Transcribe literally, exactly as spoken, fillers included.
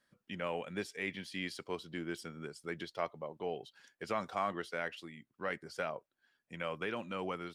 you know, and this agency is supposed to do this and this. They just talk about goals. It's on Congress to actually write this out. You know, they don't know whether